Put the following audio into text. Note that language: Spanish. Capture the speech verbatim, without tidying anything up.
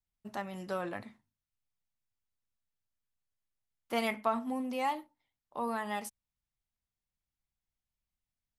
mil dólares. Tener paz mundial o ganar